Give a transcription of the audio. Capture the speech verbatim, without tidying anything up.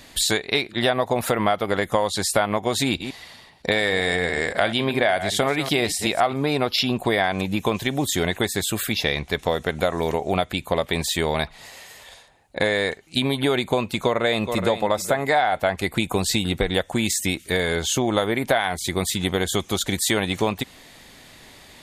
e gli hanno confermato che le cose stanno così. Eh, agli immigrati sono richiesti almeno cinque anni di contribuzione, questo è sufficiente poi per dar loro una piccola pensione. Eh, i migliori conti correnti, correnti dopo la stangata, anche qui consigli per gli acquisti eh, sulla Verità, anzi consigli per le sottoscrizioni di conti